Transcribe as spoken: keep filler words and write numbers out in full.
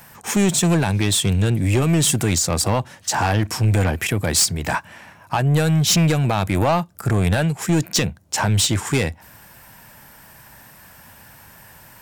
후유증을 남길 수 있는 위험일 수도 있어서 잘 분별할 필요가 있습니다. 안면신경마비와 그로 인한 후유증, 잠시 후에